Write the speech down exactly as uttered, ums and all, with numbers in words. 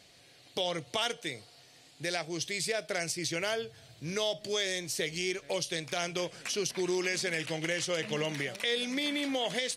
por parte de la justicia transicional no pueden seguir ostentando sus curules en el Congreso de Colombia. El mínimo gesto